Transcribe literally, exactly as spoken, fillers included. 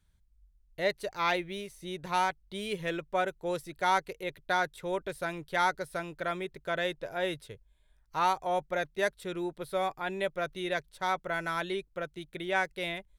HIV सीधा T helper कोशिकाक एकटा छोट सङ्ख्याक सङ्क्रमित करैत अछि आ अप्रत्यक्ष रूपसँ अन्य प्रतिरक्षा प्रणालीक प्रतिक्रियाकेँ